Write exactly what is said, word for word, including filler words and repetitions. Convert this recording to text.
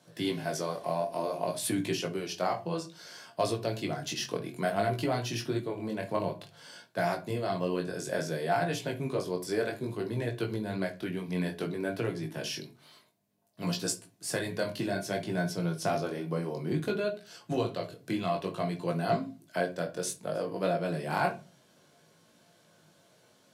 tímhez, a, a, a szűk és a bős táphoz, az ottan kíváncsiskodik. Mert ha nem kíváncsiskodik, akkor minek van ott? Tehát nyilvánvaló, hogy ez ezzel jár, és nekünk az volt az érdekünk, hogy minél több mindent megtudjunk, minél több mindent rögzíthessünk. Most ez szerintem kilencven-kilencvenöt százalékban jól működött. Voltak pillanatok, amikor nem, tehát ez vele-vele jár.